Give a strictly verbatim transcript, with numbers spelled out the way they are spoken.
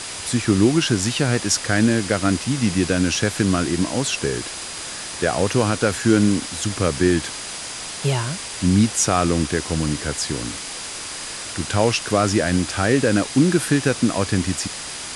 Psychologische Sicherheit ist keine Garantie, die dir deine Chefin mal eben ausstellt. Der Autor hat dafür ein super Bild. Ja. Die Mietzahlung der Kommunikation. Du tauschst quasi einen Teil deiner ungefilterten Authentizität